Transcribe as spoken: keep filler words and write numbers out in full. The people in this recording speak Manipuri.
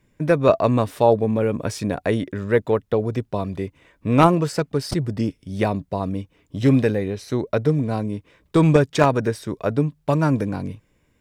ꯗꯕ ꯑꯃ ꯐꯥꯎꯕ ꯃꯔꯝ ꯑꯁꯤꯅ ꯑꯩ ꯔꯦꯀꯣꯔꯗ ꯇꯧꯕꯗꯤ ꯄꯥꯝꯗꯦ ꯉꯥꯡꯕ ꯁꯛꯄꯁꯤꯕꯨꯗꯤ ꯌꯥꯝ ꯄꯥꯝꯃꯤ ꯌꯨꯝꯗ ꯂꯩꯔꯁꯨ ꯑꯗꯨꯝ ꯉꯥꯡꯉꯤ ꯇꯨꯝꯕ ꯆꯥꯕꯗꯁꯨ ꯑꯗꯨꯝ ꯄꯉꯥꯡꯗ ꯉꯥꯡꯉꯤ꯫